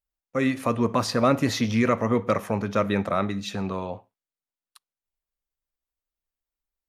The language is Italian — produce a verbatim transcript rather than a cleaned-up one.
Poi fa due passi avanti e si gira proprio per fronteggiarvi entrambi dicendo